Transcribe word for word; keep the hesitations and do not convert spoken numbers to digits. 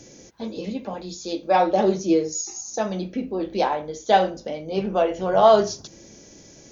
And everybody said, well, those years, so many people would be in the Stones, man. And everybody thought, oh, it's